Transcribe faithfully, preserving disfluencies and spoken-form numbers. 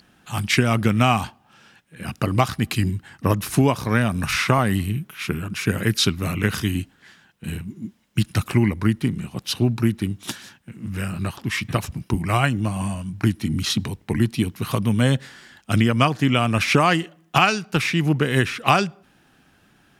אנשי ההגנה, הפלמחניקים, רדפו אחרי אנשי, כשאנשי האצ"ל והלח"י התנכלו לבריטים, רצחו בריטים, ואנחנו שיתפנו פעולה עם הבריטים מסיבות פוליטיות וכדומה. אני אמרתי לאנשי, אל תשיבו באש, אל